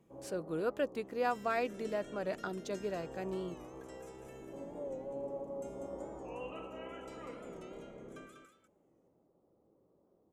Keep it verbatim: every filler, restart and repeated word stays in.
सगळ्यो प्रतिक्रिया वायट दिल्यात मरे आमच्या गिरायकांनी.